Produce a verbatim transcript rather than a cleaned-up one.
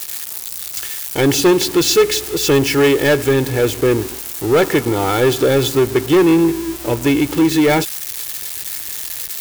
And since the sixth century, Advent has been recognized as the beginning of the ecclesiastical